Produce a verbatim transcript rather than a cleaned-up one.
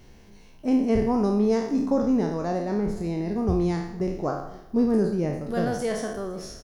en ergonomía y coordinadora de la maestría en ergonomía del C U A D. Muy buenos días, doctora. Buenos días a todos.